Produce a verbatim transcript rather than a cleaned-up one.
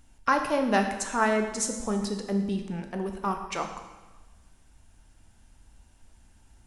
I came back tired, disappointed and beaten, and without Jock.